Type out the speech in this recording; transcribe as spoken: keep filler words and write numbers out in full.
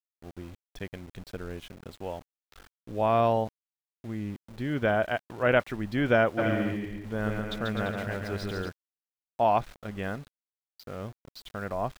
will be taken into consideration as well. While we do that, right after we do that, we then turn that transistor off again. So let's turn it off.